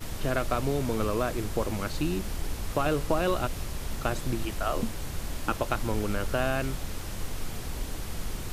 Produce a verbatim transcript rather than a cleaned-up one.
cara kamu mengelola informasi file-file kas digital, apakah menggunakan